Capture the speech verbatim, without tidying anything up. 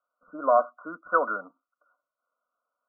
She lost two children.